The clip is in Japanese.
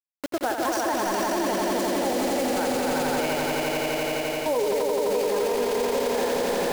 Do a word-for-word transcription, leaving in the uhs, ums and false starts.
ことが確かに